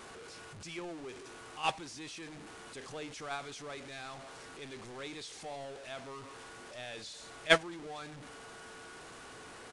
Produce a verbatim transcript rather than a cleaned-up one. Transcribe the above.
deal with opposition to Clay Travis right now in the greatest fall ever, as everyone